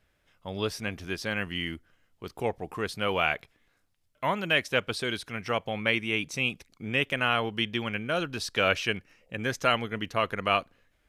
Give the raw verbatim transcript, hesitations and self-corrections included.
on listening to this interview with Corporal Chris Nowak. On the next episode, it's going to drop on May the eighteenth. Nick and I will be doing another discussion, and this time we're going to be talking about